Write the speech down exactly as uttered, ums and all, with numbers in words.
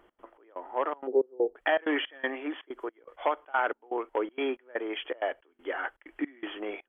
olyan harangozók erősen hiszik, hogy a határból a jégverést el tudják űzni.